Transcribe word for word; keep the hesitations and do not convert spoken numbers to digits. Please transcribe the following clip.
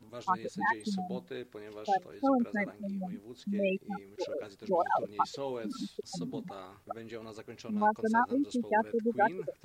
Ważny jest dzień soboty, ponieważ to jest impreza rangi wojewódzkiej i przy okazji też będzie turniej Sołec. Sobota będzie ona zakończona koncertem zespołu Red Queen.